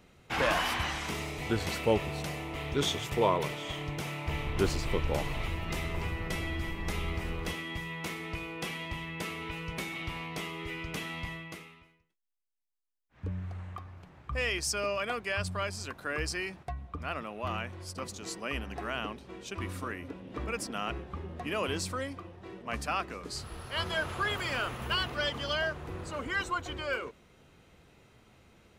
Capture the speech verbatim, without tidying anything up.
Best. This is focused. This is flawless. This is football. Hey, so I know gas prices are crazy, and I don't know why. Stuff's just laying in the ground. Should be free, but it's not. You know what is free? My tacos. And they're premium, not regular. So here's what you do.